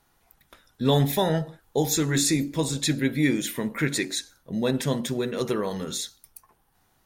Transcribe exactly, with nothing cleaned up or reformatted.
L'Enfant also received positive reviews from critics and went on to win other honors.